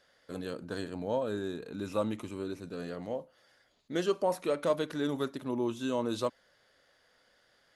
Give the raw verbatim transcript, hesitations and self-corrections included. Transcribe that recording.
derrière, derrière moi et les amis que je vais laisser derrière moi. Mais je pense que- qu'avec les nouvelles technologies, on n'est jamais